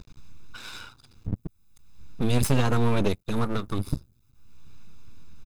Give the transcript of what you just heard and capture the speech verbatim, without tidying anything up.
मेरे से ज्यादा मूवी देखते हो मतलब तुम।